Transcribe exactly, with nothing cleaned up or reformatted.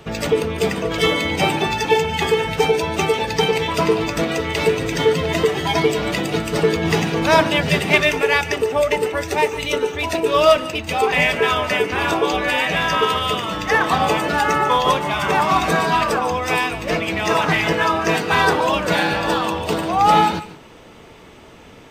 I've never been heaven, but I've been told it's the first class city in the streets of gold. Keep your hand on them, now all right on. All right, go down. All right, keep your hand on them, now all right on.